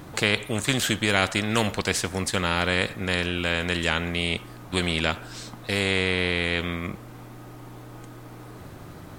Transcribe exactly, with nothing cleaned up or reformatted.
che un film sui pirati non potesse funzionare nel, negli anni duemila. E,